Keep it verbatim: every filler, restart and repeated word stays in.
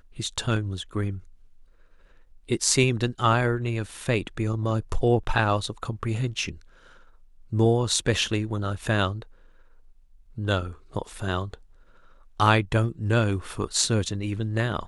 His tone was grim. It seemed an irony of fate beyond my poor powers of comprehension, more especially when I found no, not found I don't know for certain even now